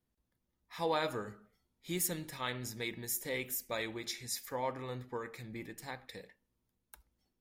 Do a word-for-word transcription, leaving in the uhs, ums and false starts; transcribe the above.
However, he sometimes made mistakes by which his fraudulent work can be detected.